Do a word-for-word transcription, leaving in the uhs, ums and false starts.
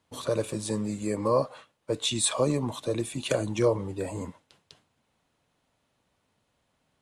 مختلف زندگی ما و چیزهای مختلفی که انجام میدهیم.